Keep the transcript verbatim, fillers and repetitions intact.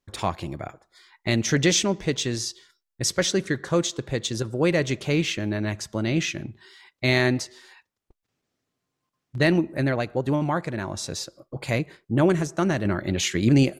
talking about. And traditional pitches, especially if you're coached the pitches, avoid education and explanation. And then, and they're like, well, do a market analysis. Okay. No one has done that in our industry. Even the